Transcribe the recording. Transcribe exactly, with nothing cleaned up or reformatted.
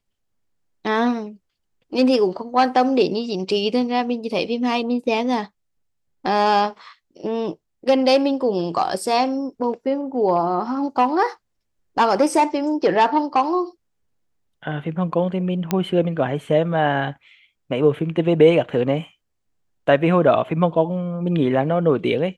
À, mình thì cũng không quan tâm đến như chính trị, nên ra mình chỉ thấy phim hay mình xem thôi. À, ừm, gần đây mình cũng có xem bộ phim của Hong Kong á. Bạn có thích xem phim chiếu rạp Hong Kong không? À, phim Hồng Kông thì mình hồi xưa mình có hay xem mà mấy bộ phim tê vê bê các thứ này, tại vì hồi đó phim Hồng Kông mình nghĩ là nó nổi tiếng ấy,